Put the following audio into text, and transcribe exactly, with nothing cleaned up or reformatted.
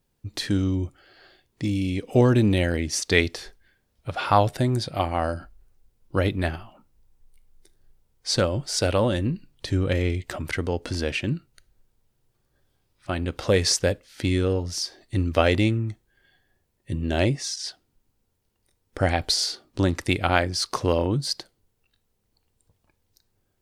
to the ordinary state of how things are right now. So settle in to a comfortable position. Find a place that feels inviting and nice. Perhaps blink the eyes closed.